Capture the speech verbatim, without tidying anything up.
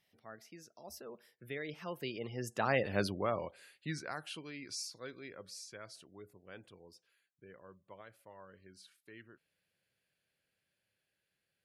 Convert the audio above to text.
Parks, he's also very healthy in his diet as well. He's actually slightly obsessed with lentils. They are by far his favorite